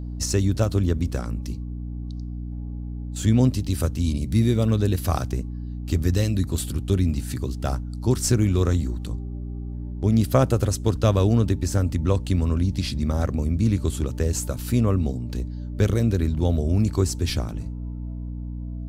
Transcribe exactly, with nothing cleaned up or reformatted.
e se aiutato gli abitanti. Sui Monti Tifatini vivevano delle fate che, vedendo i costruttori in difficoltà, corsero in loro aiuto. Ogni fata trasportava uno dei pesanti blocchi monolitici di marmo in bilico sulla testa fino al monte per rendere il Duomo unico e speciale.